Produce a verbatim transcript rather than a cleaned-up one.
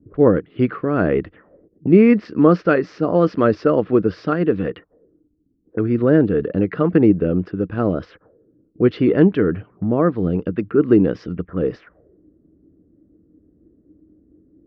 For it he cried, "Needs must I solace myself with the sight of it." So he landed and accompanied them to the palace, which he entered, marveling at the goodliness of the place.